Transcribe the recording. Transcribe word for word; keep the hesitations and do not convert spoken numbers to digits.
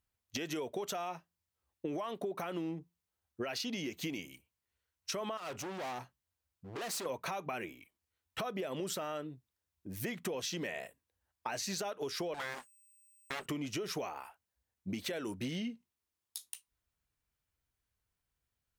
J J Okocha, Nwankwo Kanu, Rashidi Yekini, Choma Ajunwa, Blessing Okagbari, Tobi Amusan, Victor Osimhen, Asisat Oshoala, Anthony Joshua, Mikel Obi,